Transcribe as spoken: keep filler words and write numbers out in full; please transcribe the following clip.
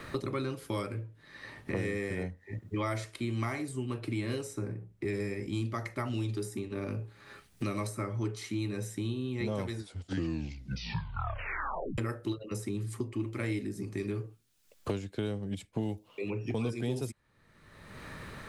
Tô trabalhando fora. Pode É, crer. eu acho que mais uma criança é, ia impactar muito, assim, na, na nossa rotina, assim, e aí Não, com talvez certeza. o melhor plano, assim, futuro pra eles, entendeu? Pode crer. E tipo, Tem um monte de quando eu coisa penso envolvida.